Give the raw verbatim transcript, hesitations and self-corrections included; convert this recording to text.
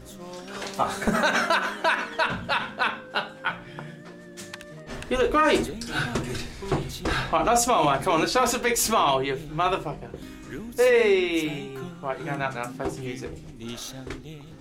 You look great. Right, that smile, mate. Come on, let's show us a big smile, you motherfucker. Hey! Right, you're going out now, face the music.